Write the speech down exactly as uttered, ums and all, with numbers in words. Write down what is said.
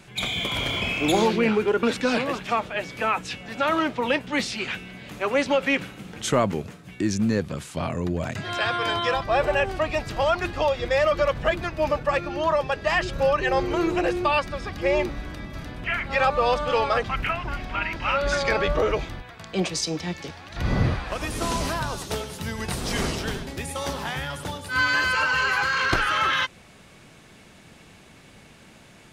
We want to win, we got to be as tough as guts. There's no room for limp wrists here. Now, where's my bib? Trouble is never far away. What's happening? Get up. I haven't had friggin' time to call you, man. I've got a pregnant woman breaking water on my dashboard and I'm moving as fast as I can. Get up to hospital, mate. I told you, bloody butt. This is going to be brutal. Interesting tactic. Oh, this old house once knew its children. This old house once knew its